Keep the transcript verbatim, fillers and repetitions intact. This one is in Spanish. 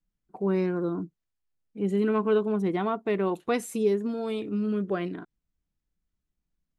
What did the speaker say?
acuerdo. Ese sí no me acuerdo cómo se llama, pero pues sí es muy, muy buena.